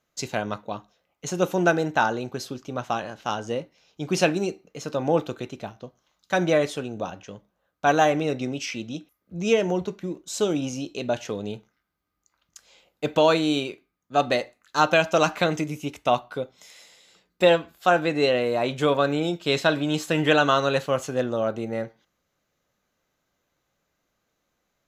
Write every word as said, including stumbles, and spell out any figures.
si ferma qua. È stato fondamentale in quest'ultima fa- fase, in cui Salvini è stato molto criticato, cambiare il suo linguaggio, parlare meno di omicidi, dire molto più sorrisi e bacioni. E poi, vabbè, ha aperto l'account di TikTok per far vedere ai giovani che Salvini stringe la mano alle forze dell'ordine.